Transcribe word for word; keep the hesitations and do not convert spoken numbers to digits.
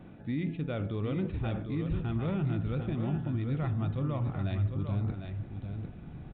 که در دوران تبعید همراه حضرت امام خمینی رحمت الله علیه بودند.